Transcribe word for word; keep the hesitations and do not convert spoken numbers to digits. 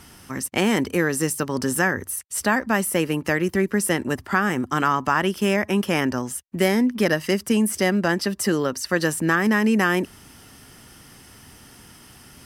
and irresistible desserts. Start by saving thirty-three percent with Prime on all body care and candles. Then get a fifteen stem bunch of tulips for just nine ninety-nine.